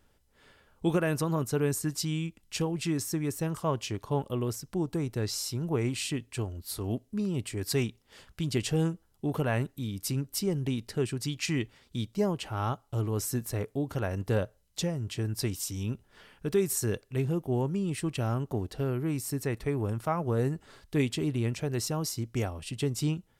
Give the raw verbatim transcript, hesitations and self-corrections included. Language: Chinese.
乌克兰总统泽伦斯基周日四月三号指控俄罗斯部队的行为是种族灭绝罪，并且称乌克兰已经建立特殊机制，以调查俄罗斯在乌克兰的战争罪行。而对此，联合国秘书长古特瑞斯在推文发文，对这一连串的消息表示震惊，